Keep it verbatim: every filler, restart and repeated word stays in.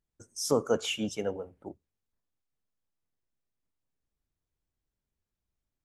这个区间的温度。